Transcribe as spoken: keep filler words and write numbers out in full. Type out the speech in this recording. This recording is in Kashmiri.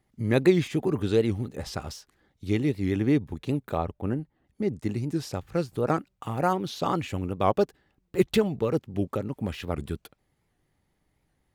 مےٚ گٔیۍ شکر گزٲری ہنٛد احساس ییٚلہ ریلوے بکنگ کارکُنن مےٚ دلہ ہنٛدس سفرس دوران آرام سان شۄنگنہٕ باپت پیٚٹھم برتھ بک کرنُک مشورٕ دیُت۔